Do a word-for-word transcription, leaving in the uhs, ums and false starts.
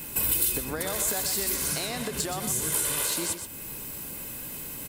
The rail section and the jumps, she's